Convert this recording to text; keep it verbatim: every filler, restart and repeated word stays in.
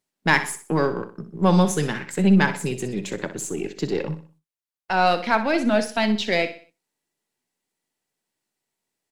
Max, or well, mostly Max. I think Max needs a new trick up his sleeve to do. Oh, Cowboy's most fun trick.